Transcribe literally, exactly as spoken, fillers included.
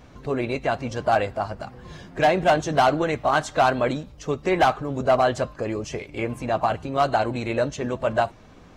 તો લઈને ત્યાંથી જતા રહેતા હતા. ક્રાઇમ બ્રાન્ચે દારૂ અને પાંચ કાર મળી છોતેર લાખનો મુદ્દામાલ જપ્ત કર્યો છે. એએમસીના પાર્કિંગમાં દારૂની રેલમ છેલ્લો પર્દા